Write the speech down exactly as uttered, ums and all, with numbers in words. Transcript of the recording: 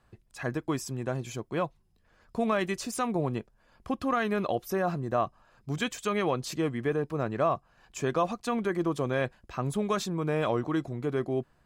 잘 듣고 있습니다 해주셨고요. 콩 아이디 칠삼공오님, 포토라인은 없애야 합니다. 무죄 추정의 원칙에 위배될 뿐 아니라 죄가 확정되기도 전에 방송과 신문에 얼굴이 공개되고